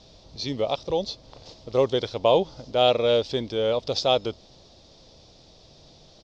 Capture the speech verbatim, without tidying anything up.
Dat zien we achter ons, het rood-witte gebouw. Daar, uh, vindt, uh, of daar staat de